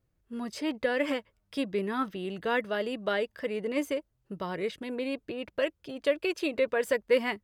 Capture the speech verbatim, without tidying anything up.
मुझे डर है कि बिना व्हील गार्ड वाली बाइक खरीदने से बारिश में मेरी पीठ पर कीचड़ के छींटे पड़ सकते हैं।